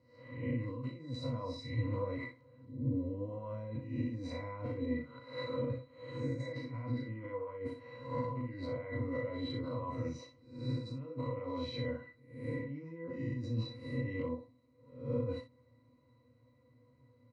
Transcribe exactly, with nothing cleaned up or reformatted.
you know, being someone else, you know, like, what is happening? Uh, this actually happened to me and my wife all years back when we were driving to a conference. There's another quote I want to share. Failure isn't fatal. Uh,